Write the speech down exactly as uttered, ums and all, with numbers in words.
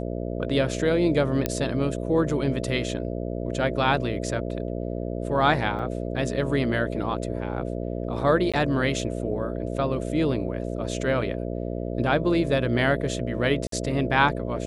but the Australian government sent a most cordial invitation, which I gladly accepted, for I have, as every American ought to have, a hearty admiration for and fellow feeling with Australia, and I believe that America should be ready to stand back of Australia